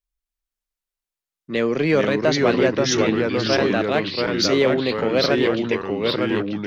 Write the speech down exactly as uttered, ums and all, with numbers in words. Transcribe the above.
Neurri horretaz baliatu ziren israeldarrak sei eguneko gerra ekiteko.